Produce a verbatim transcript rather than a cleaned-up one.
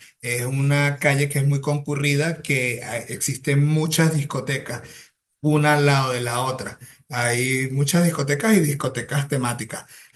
Es una calle que es muy concurrida, que eh, existen muchas discotecas, una al lado de la otra. Hay muchas discotecas y discotecas temáticas.